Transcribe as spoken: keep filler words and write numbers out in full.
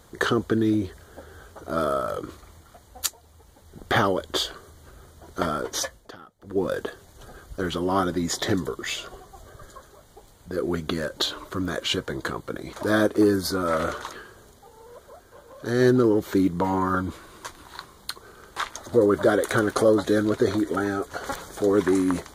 company uh, pallet uh, type wood. There's a lot of these timbers that we get from that shipping company. That is, uh, and the little feed barn, where we've got it kind of closed in with a heat lamp for the